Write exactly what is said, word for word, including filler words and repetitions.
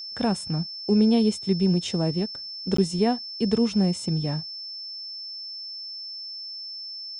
Прекрасно, у меня есть любимый человек, друзья и дружная семья.